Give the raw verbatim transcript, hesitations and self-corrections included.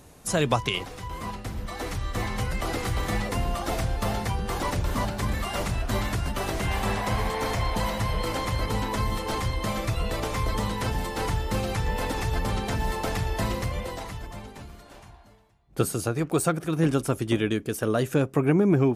सारी बातें। दोस्तों साथियों, आपको स्वागत करते हैं जलसा फीजी रेडियो के लाइव प्रोग्राम में। मैं हूँ